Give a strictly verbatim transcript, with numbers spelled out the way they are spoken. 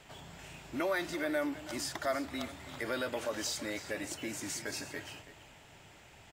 No antivenom is currently available for this snake that is species specific.